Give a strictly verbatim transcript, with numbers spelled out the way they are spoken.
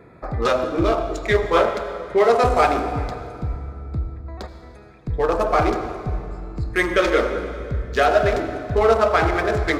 रखूंगा, उसके ऊपर थोड़ा सा पानी थोड़ा सा पानी स्प्रिंकल कर दूंगा, ज्यादा नहीं, थोड़ा सा पानी मैंने स्प्रिंकल